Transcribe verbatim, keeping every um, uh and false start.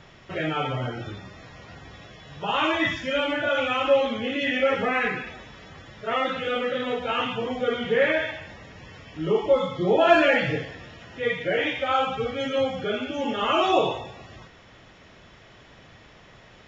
Canal બનાવી છે. બાવીસ કિલોમીટર લાંબો મિની રિવરફ્રન્ટ ત્રણ કિલોમીટરનું કામ પૂરું કર્યું છે. લોકો જોવા જાય છે કે ગઈકાલ સુધીનું ગંદુ નાળું